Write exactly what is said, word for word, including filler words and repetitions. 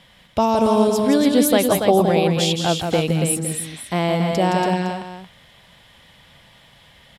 bottles, really just like a whole range of things. And uh,